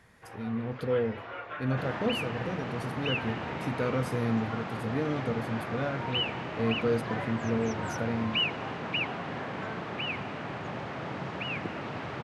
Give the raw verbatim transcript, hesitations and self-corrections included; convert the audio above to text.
en otro, en otra cosa, ¿verdad? Entonces, mira que si te ahorras en los boletos de avión, te ahorras en hospedaje, eh, puedes, por ejemplo, gastar en